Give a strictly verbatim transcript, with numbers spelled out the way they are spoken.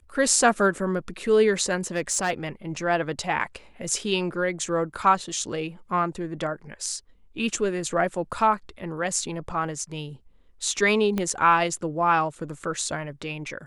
Chris suffered from a peculiar sense of excitement and dread of attack as he and Griggs rode cautiously on through the darkness, each with his rifle cocked and resting upon his knee, straining his eyes the while for the first sign of danger.